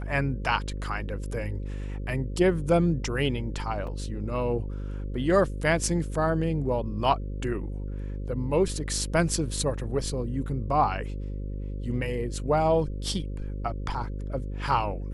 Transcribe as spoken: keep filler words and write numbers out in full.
and that kind of thing, and give them draining tiles, you know. But your fancy farming will not do. The most expensive sort of whistle you can buy. You may as well keep a pack of hounds.